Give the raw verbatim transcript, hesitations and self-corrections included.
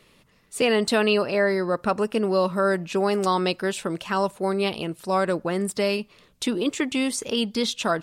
San Antonio area Republican Will Hurd joined lawmakers from California and Florida Wednesday to introduce a discharge